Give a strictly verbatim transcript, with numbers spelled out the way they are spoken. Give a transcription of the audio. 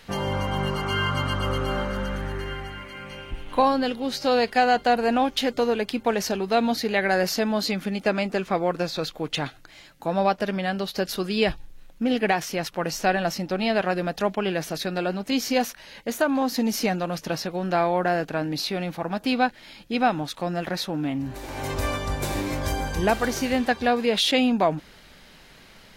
Con el gusto de cada tarde-noche, todo el equipo le saludamos y le agradecemos infinitamente el favor de su escucha. ¿Cómo va terminando usted su día? Mil gracias por estar en la sintonía de Radio Metrópoli, la estación de las noticias. Estamos iniciando nuestra segunda hora de transmisión informativa y vamos con el resumen. La presidenta Claudia Sheinbaum